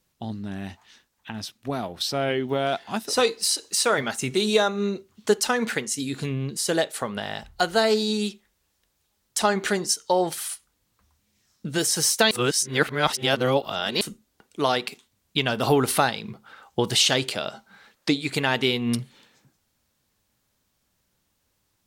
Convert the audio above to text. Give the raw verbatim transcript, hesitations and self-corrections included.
on there as well. So uh, I thought. So, so sorry, Matty. The um the tone prints that you can select from there, are they tone prints of the sustainable, like, you know, the Hall of Fame or the Shaker, that you can add in?